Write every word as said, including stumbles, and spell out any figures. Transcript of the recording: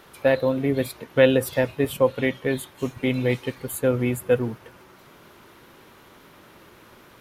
that only well-established operators would be invited to service the route.